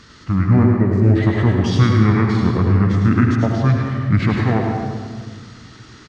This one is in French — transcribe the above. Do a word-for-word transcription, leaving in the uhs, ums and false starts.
Téléno est pour moi chercheur au C N R S à l'université Aix-Marseille et chercheur